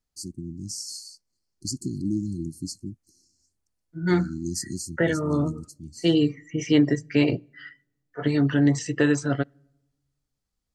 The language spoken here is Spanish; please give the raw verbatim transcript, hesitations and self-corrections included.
Eso como más, pues sí que alude a lo físico. Ujú. Y eso, eso, eso me Pero agrada mucho más. sí, sí sientes que, por ejemplo, necesitas desarrollar.